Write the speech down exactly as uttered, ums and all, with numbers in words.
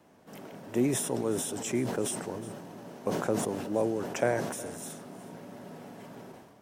Diesel is the cheapest one because of lower taxes.